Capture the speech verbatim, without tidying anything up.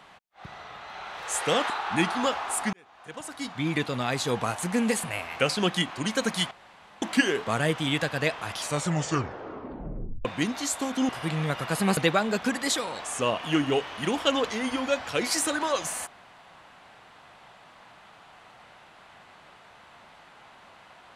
スタート。ネギマ、つくね、手羽先。ビールとの相性抜群ですね。だし巻き、鶏たたき。オッケー。バラエティ豊かで飽きさせません。ベンチスタートのくくりには欠かせます。出番が来るでしょう。さあ、いよいよいろはの営業が開始されます。